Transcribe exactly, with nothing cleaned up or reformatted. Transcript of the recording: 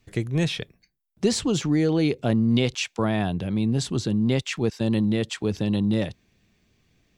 recognition. This was really a niche brand. I mean, this was a niche within a niche within a niche.